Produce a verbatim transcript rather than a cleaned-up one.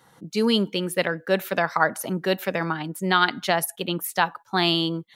doing things that are good for their hearts and good for their minds, not just getting stuck playing